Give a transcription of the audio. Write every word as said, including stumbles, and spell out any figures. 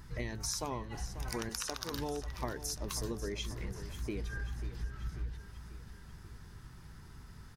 and song were inseparable parts of celebration and theater.